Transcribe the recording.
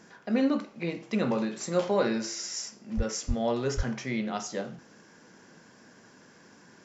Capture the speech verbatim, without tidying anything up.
I mean look okay think about it Singapore is the smallest country in ASEAN